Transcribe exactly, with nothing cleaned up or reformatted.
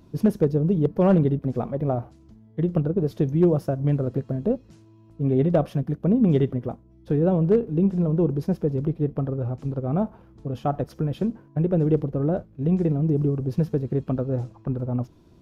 Business பேஜை வந்து எப்போலாம் நீங்கள் எடிட் பண்ணிக்கலாம் ரைட்டுங்களா. எடிட் பண்ணுறதுக்கு ஜஸ்ட் வியூ அஸ் அட்மின்றதை கிளிக் பண்ணிவிட்டு இங்கே எடிட் ஆப்ஷனை கிளிக் பண்ணி நீங்கள் எடிட் பண்ணிக்கலாம். ஸோ இதுதான் வந்து லிங்க்டின்ல வந்து ஒரு பிஸ்னஸ் பேஜ் எப்படி கிரியேட் பண்ணுறது அப்படின்றதுக்கான ஒரு ஷார்ட் எக்ஸ்ப்ளனேஷன். கண்டிப்பாக இந்த வீடியோ பொறுத்தவரை லிங்க்டின்ல வந்து எப்படி ஒரு பிஸ்னஸ் பேஜை கிரியேட் பண்ணுறது அப்படின்றதுக்கான